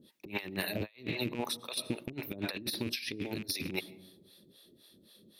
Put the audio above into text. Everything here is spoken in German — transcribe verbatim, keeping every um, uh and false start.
Reinigungskosten und Vandalismusschäden sinken.